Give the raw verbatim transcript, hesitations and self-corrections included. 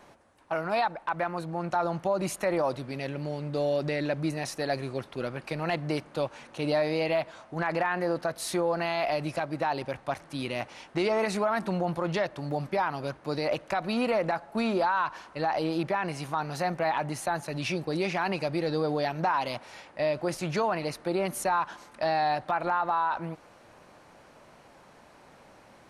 Allora, noi ab abbiamo smontato un po' di stereotipi nel mondo del business dell'agricoltura, perché non è detto che devi avere una grande dotazione eh, di capitali per partire, devi avere sicuramente un buon progetto, un buon piano per poter e capire da qui a la, i piani si fanno sempre a distanza di cinque dieci anni, capire dove vuoi andare. Eh, questi giovani, l'esperienza eh, parlava